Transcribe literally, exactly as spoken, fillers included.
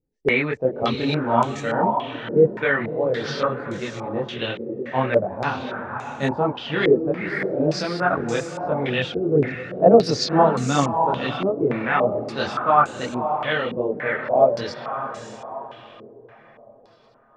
stay with their company long term if their employer shows some giving initiative on their behalf. And so I'm curious, have you seen some of that with some initiatives? Like, I know it's a small amount, but it's not the amount, it's the thought that you care about their causes.